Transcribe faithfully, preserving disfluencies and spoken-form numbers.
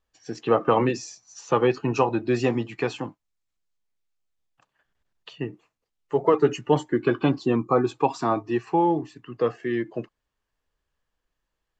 C'est ce qui va permettre, ça va être une genre de deuxième éducation. Ok. Pourquoi toi tu penses que quelqu'un qui aime pas le sport, c'est un défaut ou c'est tout à fait compréhensible?